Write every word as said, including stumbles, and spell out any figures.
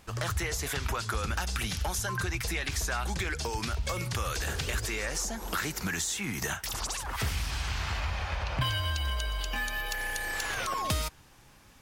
R T S F M point com, appli, enceinte connectée Alexa, Google Home, HomePod. R T S, rythme le Sud.